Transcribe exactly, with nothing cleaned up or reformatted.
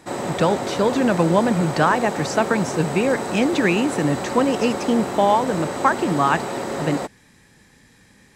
Adult children of a woman who died after suffering severe injuries in a twenty eighteen fall in the parking lot of an